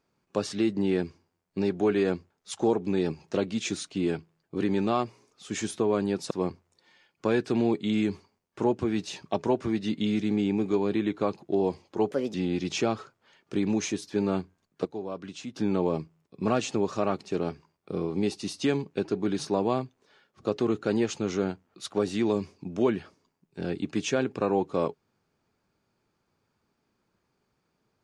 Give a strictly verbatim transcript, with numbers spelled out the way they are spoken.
последние, наиболее скорбные, трагические времена существования царства. Поэтому и проповедь, о проповеди Иеремии мы говорили как о проповеди и речах, преимущественно такого обличительного, мрачного характера. Вместе с тем, это были слова, в которых, конечно же, сквозила боль и печаль пророка.